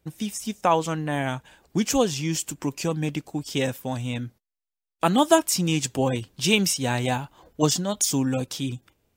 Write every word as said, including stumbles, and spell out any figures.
fifty thousand naira, which was used to procure medical care for him. Another teenage boy, James Yaya, was not so lucky.